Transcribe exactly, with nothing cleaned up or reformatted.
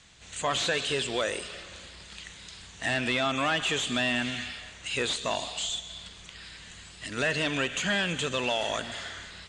forsake his way, and the unrighteous man his thoughts. And let him return to the Lord,